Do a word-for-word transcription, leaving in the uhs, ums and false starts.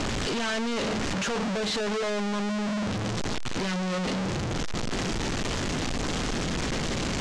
yani çok başarılı olmanın yani